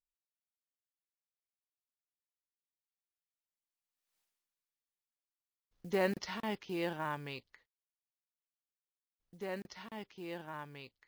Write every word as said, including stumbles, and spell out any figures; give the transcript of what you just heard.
Dentalkeramik, Dentalkeramik.